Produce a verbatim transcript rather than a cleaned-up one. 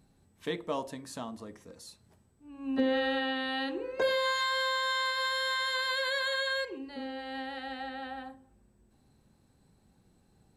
Fake belting sounds like this. Na, na, na.